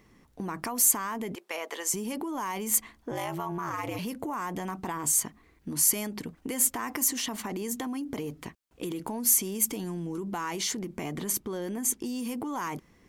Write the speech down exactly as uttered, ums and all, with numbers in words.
Uma calçada de pedras irregulares leva a uma área recuada na praça. No centro, destaca-se o chafariz da Mãe Preta. Ele consiste em um muro baixo de pedras planas e irregulares.